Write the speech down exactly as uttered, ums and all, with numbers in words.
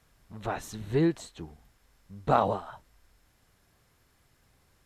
Was willst du, Bauer?